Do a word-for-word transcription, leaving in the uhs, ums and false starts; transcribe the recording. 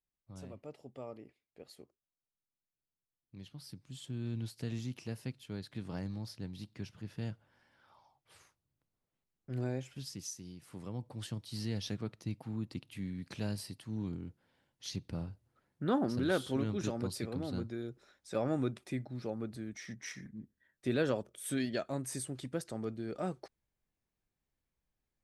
Ça m'a Ouais. pas trop parlé, perso. Mais je pense que c'est plus euh, nostalgique, l'affect, tu vois. Est-ce que vraiment c'est la musique que je préfère? Pff, je Ouais. pense que c'est, c'est, faut vraiment conscientiser à chaque fois que t'écoutes et que tu classes et tout. euh, je sais pas. Non, Ça mais me là, pour saoule le un coup, peu de genre, en mode, c'est penser comme vraiment en ça. mode, euh, c'est vraiment en mode tes goûts, genre, en mode, euh, tu, tu, t'es là, genre, ce- il y a un de ces sons qui passe, t'es en mode, euh, ah,